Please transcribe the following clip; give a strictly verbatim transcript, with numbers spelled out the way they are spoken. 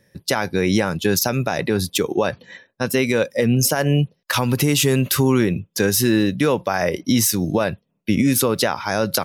价格一样，就是三百六十九万。那这个 M 三 Competition Touring 则是六百一十五万，比预售价还要涨